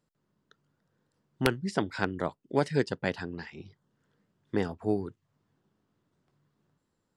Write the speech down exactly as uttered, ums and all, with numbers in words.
มันไม่สำคัญหรอกว่าเธอจะไปทางไหน แมวพูด